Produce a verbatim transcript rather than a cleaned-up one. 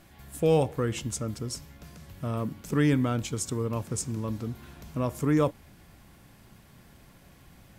four operation centres, um, three in Manchester with an office in London, and our three op